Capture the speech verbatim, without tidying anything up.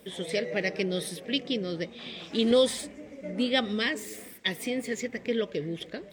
social para que nos explique y nos, de, y nos diga más a ciencia cierta qué es lo que busca.